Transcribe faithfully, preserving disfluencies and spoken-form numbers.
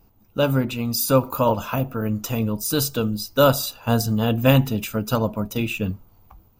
Leveraging so-called hyper-entangled systems thus has an advantage for teleportation.